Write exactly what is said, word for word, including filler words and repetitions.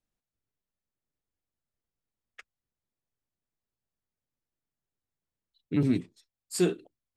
嗯哼，是